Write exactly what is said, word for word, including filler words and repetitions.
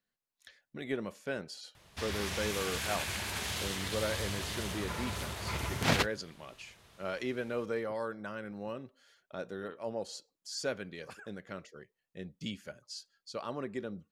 I'm going to get them a fence for their Baylor house, and what I and it's going to be a defense because there isn't much. Uh, even though they are nine and one, uh, they're almost seventieth in the country in defense. So I'm going to get them